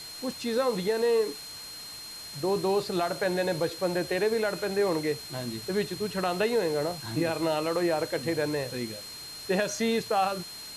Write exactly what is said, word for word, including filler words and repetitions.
कुछ चीज़ां हुंदियां ने दो दोस्त लड़ पैंदे ने बचपन दे, तेरे भी लड़ पैंदे होणगे ते विच तू छड़ांदा ही होएगा ना यार ना लड़ो यार इकट्ठे रहने सही गल ते अस्सी साल